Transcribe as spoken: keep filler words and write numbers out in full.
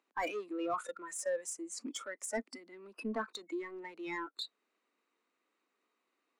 I eagerly offered my services, which were accepted, and we conducted the young lady out.